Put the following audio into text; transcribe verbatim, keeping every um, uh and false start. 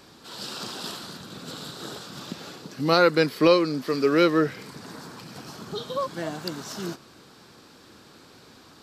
It might have been floating from the river. Man, I think it's huge.